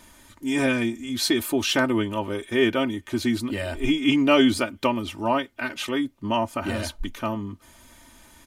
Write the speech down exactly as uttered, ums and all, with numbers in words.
yeah, you see a foreshadowing of it here, don't you? Because he's yeah. he, he knows that Donna's right, actually. Martha has yeah. become